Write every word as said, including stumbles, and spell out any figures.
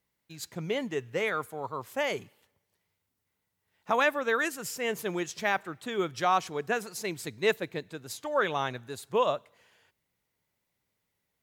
she's commended there for her faith. However, there is a sense in which chapter two of Joshua doesn't seem significant to the storyline of this book.